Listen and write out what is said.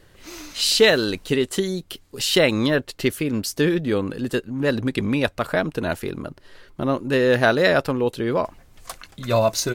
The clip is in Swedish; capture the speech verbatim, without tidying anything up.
Källkritik och kängor till filmstudion. Lite, väldigt mycket metaskämt i den här filmen. Men det härliga är att de låter det ju vara. Ja, absolut.